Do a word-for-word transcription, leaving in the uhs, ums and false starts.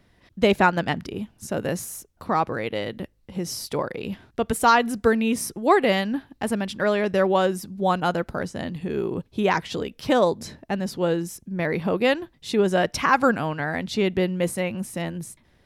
They found them empty. So this corroborated his story. But besides Bernice Worden, as I mentioned earlier, there was one other person who he actually killed. And this was Mary Hogan. She was a tavern owner and she had been missing since